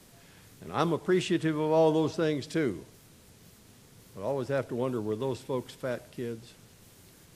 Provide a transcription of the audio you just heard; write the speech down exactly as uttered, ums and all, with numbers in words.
And I'm appreciative of all those things too. But I always have to wonder, were those folks fat kids?